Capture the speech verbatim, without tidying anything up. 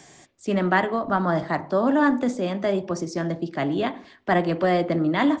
Sin embargo, vamos a dejar todos los antecedentes a disposición de Fiscalía para que pueda determinar las